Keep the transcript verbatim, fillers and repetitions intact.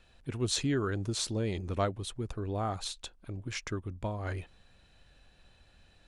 It was here in this lane that I was with her last, and wished her good-bye.